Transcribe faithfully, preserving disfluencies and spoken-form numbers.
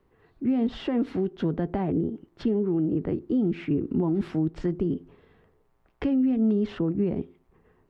愿顺服主的带领，进入你的应许蒙福之地，更愿你所愿